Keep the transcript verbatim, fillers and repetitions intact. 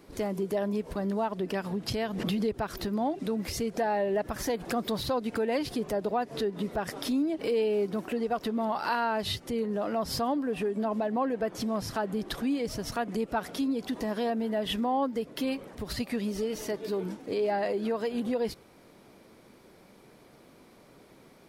C'est un des derniers points noirs de gare routière du département. Donc c'est à la parcelle quand on sort du collège qui est à droite du parking. Et donc le département a acheté l'ensemble. Je, normalement le bâtiment sera détruit et ce sera des parkings et tout un réaménagement des quais pour sécuriser cette zone. Et euh, il y aurait, il y aurait